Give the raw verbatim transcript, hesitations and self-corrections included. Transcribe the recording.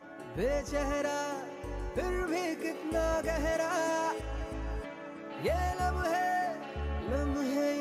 बेचेहरा फिर भी कितना गहरा ये लम्हे लम्हे